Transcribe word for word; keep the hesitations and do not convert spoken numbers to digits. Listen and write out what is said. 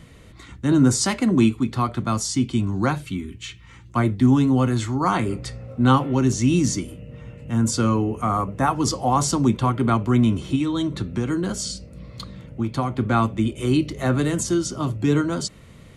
Then in the second week, we talked about seeking refuge by doing what is right, not what is easy. And so uh, that was awesome. We talked about bringing healing to bitterness. We talked about the eight evidences of bitterness.